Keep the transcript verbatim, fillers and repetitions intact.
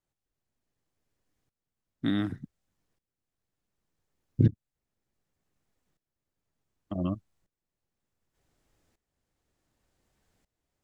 مم. اه.